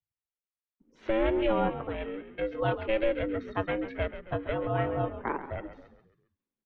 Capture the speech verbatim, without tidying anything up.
San Joaquin is located in the southern tip of Iloilo Province.